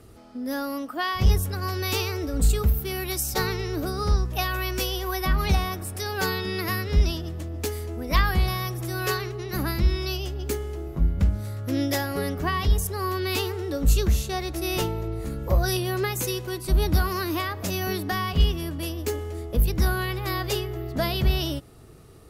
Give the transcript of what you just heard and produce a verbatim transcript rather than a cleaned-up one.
Don't cry, a snowman, don't you fear the sun. Who'll carry me without legs to run, honey? Without legs to run, honey. Don't cry, a snowman, don't you shed a tear. Oh, hear my secrets if you don't have ears, baby. If you don't have ears, baby.